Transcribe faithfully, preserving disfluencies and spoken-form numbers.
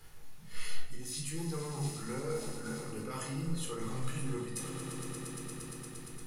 Il est situé dans le de Paris, sur le campus de l'Hôpital.